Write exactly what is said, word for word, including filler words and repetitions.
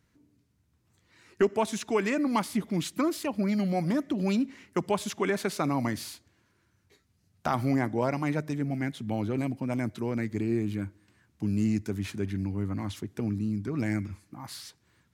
Eu posso escolher numa circunstância ruim, num momento ruim, eu posso escolher acessar, não, mas está ruim agora, mas já teve momentos bons. Eu lembro quando ela entrou na igreja, bonita, vestida de noiva, nossa, foi tão lindo, eu lembro, nossa,